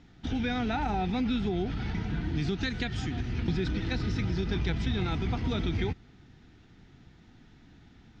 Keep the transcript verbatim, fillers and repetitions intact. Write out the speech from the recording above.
Trouvé un là à vingt-deux euros, des hôtels capsules. Je vous expliquerai ce que c'est que des hôtels capsules, il y en a un peu partout à Tokyo.